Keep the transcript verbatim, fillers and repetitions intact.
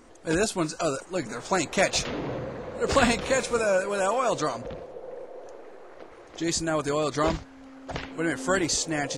And this one's oh look, they're playing catch. They're playing catch with a with an oil drum. Jason now with the oil drum. Wait a minute, Freddy's snatching.